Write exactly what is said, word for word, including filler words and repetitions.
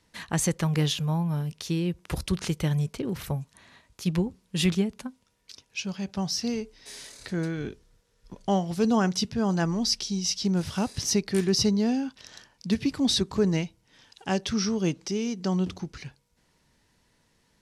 à cet engagement qui est pour toute l'éternité au fond. Thibaut, Juliette ? J'aurais pensé que, en revenant un petit peu en amont, ce qui, ce qui me frappe, c'est que le Seigneur, depuis qu'on se connaît, a toujours été dans notre couple.